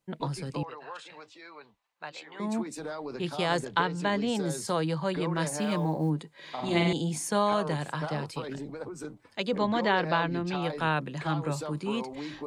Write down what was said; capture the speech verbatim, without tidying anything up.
آزادی ببخشه. بله، نوح یکی از اولین سایه های مسیح موعود یعنی عیسی در عهد عتیق. اگه با ما در برنامه قبل همراه بودید